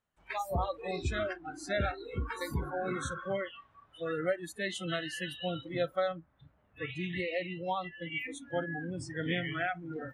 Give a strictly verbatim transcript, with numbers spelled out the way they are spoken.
Follow Out Gold Trail, Marcela. Thank you for all your support. For the radio station ninety-six point three F M. For D J Eddie One, thank you for supporting my music. I'm here in Miami.